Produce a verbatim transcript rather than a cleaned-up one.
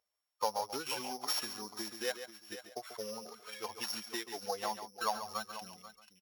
Pendant deux jours, ces eaux désertes et profondes furent visitées au moyen de plans infinis.